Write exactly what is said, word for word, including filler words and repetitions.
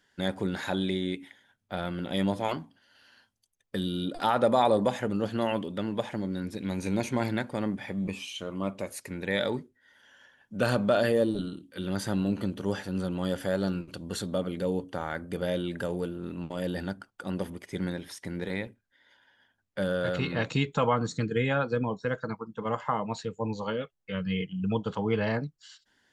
ناكل نحلي آه، من اي مطعم. القعده بقى على البحر، بنروح نقعد قدام البحر، ما بننزل ما نزلناش ميه هناك، وانا ما بحبش الميه بتاعت اسكندريه قوي. دهب بقى هي ال- اللي مثلا ممكن تروح تنزل ميه فعلا، تتبسط بقى بالجو بتاع الجبال، جو الميه اللي هناك انضف بكتير من اللي في اسكندريه. اكيد أم، اكيد طبعا اسكندريه زي ما قلت لك انا كنت بروحها مصيف وانا صغير يعني لمده طويله يعني.